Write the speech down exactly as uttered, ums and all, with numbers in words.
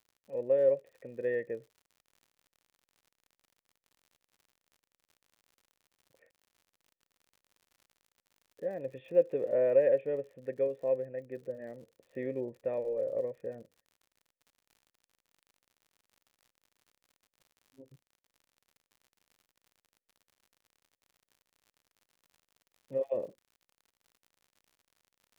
والله رحت اسكندرية كده. يعني في الشتاء بتبقى رايقة شوية، بس ده الجو صعب هناك جدا يعني، سيول وبتاع وقرف يعني. اه.